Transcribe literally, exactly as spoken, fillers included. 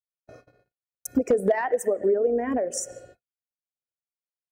Because that is what really matters.